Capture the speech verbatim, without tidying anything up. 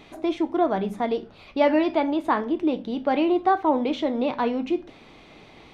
ते शुक्रवारी झाले। यावेळी त्यांनी सांगितले की परिणिता फाउंडेशनने आयोजित